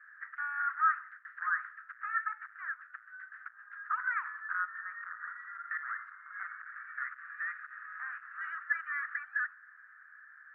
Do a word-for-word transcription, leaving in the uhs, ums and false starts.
Uh, wine. Wine. Potato butcher soup. Omelette. Um, an egg sandwich. Egg whites. Egg. Egg. Egg. Egg. Gluten-free, dairy-free, toast.